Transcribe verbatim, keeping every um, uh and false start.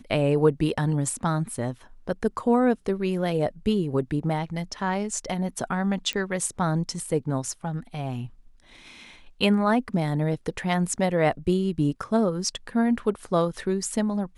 A would be unresponsive, but the core of the relay at B would be magnetized and its armature respond to signals from A. In like manner, if the transmitter at B be closed, current would flow through similar